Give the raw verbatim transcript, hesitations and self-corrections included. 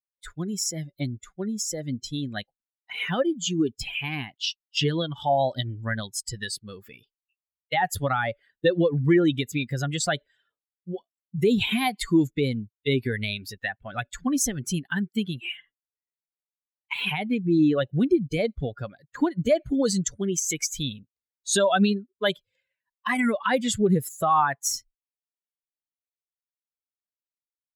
twenty-seven in twenty seventeen, like, how did you attach Gyllenhaal and Reynolds to this movie? That's what I, that what really gets me, because I'm just like, wh- they had to have been bigger names at that point. Like, twenty seventeen, I'm thinking, had to be, like, when did Deadpool come out? Tw- Deadpool was in twenty sixteen. So, I mean, like, I don't know, I just would have thought,